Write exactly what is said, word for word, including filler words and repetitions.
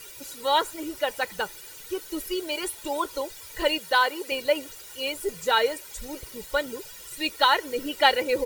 ਵਿਸ਼ਵਾਸ ਨਹੀਂ ਕਰ ਸਕਦਾ ਕਿ ਤੁਸੀਂ ਮੇਰੇ ਸਟੋਰ ਤੋਂ ਖਰੀਦਦਾਰੀ ਦੇ ਲਈ ਇਸ ਜਾਇਜ਼ ਛੂਟ ਕੂਪਨ ਨੂੰ ਸਵੀਕਾਰ ਨਹੀਂ ਕਰ ਰਹੇ ਹੋ।